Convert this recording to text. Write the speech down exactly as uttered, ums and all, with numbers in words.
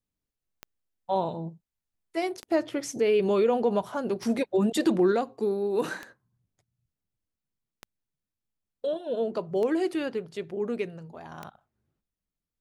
어, 어. 세인트 패트릭스 데이 뭐 이런 거 막 하는데 그게 뭔지도 몰랐고. 어, 어, 그러니까 뭘 해줘야 될지 모르겠는 거야.